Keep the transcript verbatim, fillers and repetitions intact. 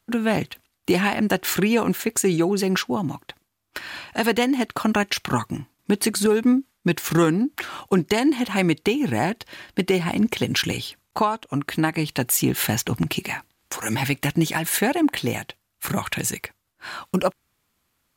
de Welt. Die ha ihm dat frie und fixe Jo seng Schuhe mogt. Aber dann het Konrad sprocken. Mit sich Sülben, mit Frünn. Und dann het hei mit de red, mit de ha in Clinch leg. Kort und knackig dat Ziel fest ob'n Kicker. Warum hab ich dat nicht all für dem klärt? Frocht er sich. Und ob